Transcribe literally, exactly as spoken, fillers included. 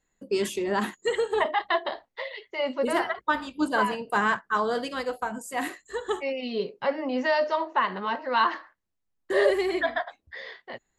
别学啦，对，我觉得你想万一不小心把它熬了另外一个方向。对，而且你是中反的吗？是吧？对，